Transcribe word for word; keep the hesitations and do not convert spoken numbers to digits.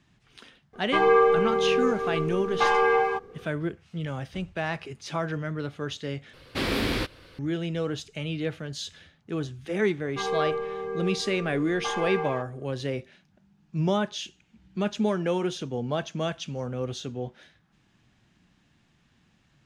I didn't, I'm not sure if I noticed, if I, you know, I think back, it's hard to remember the first day, really noticed any difference. It was very, very slight. Let me say my rear sway bar was a much, much more noticeable, much, much more noticeable